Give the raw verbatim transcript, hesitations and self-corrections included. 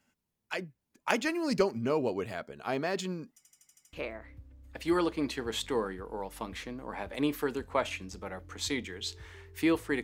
I I genuinely don't know what would happen. I imagine... Care. If you are looking to restore your oral function or have any further questions about our procedures, feel free to